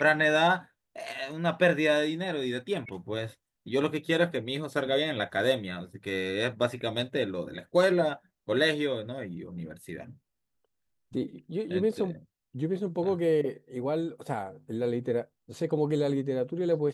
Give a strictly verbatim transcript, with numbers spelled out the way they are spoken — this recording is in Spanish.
temprana edad, eh, una pérdida de dinero y de tiempo, pues. Y yo lo que quiero es que mi hijo salga bien en la academia, así que es básicamente lo de la escuela, colegio, ¿no? Y universidad. Sí, yo, yo pienso, Este, yo pienso un poco ah, que igual, o sea, en la literatura, no sé, como que la literatura y la poesía